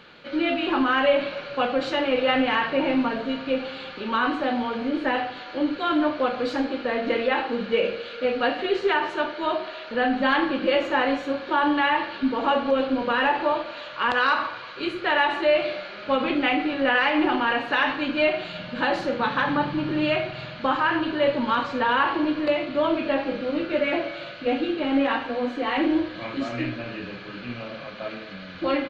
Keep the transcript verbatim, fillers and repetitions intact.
जितने भी हमारे कॉर्पोरेशन एरिया में आते हैं मस्जिद के इमाम साहब मौलवी साहब, उनको हम लोग कॉर्पोरेशन की तरफ जरिया खुद दे। एक बार फिर से आप सबको रमज़ान की ढेर सारी शुभकामनाएं, बहुत बहुत मुबारक हो। और आप इस तरह से कोविड नाइन्टीन लड़ाई में हमारा साथ दीजिए। घर से बाहर मत निकलिए, बाहर निकले तो मास्क लगा के निकले, दो मीटर की दूरी पे रहे। यही कहने आप लोगों से आई हूँ।